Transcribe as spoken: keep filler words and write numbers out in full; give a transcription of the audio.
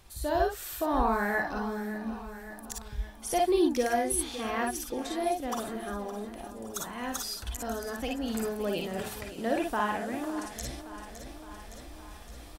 So far, um, Stephanie does have school today, but I don't know how long that will last. Um, I think we normally get notif- notified around